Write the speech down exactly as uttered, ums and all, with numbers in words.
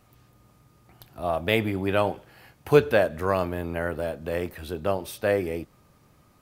Uh, maybe we don't put that drum in there that day because it don't stay eight